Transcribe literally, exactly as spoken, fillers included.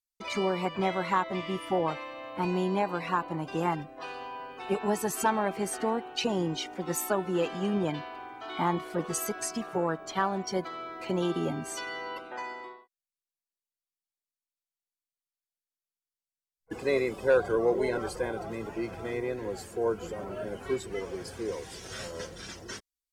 The tour had never happened before, and may never happen again. It was a summer of historic change for the Soviet Union, and for the sixty-four talented Canadians. The Canadian character, what we understand it to mean to be Canadian, was forged on, in a crucible of these fields. Uh,